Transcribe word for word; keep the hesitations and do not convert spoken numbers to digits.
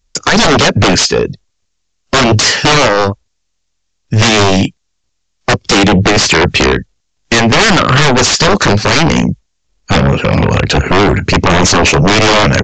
I don't get boosted until the updated booster appeared. And then I was still complaining. I don't know what to who, to people on social media, and I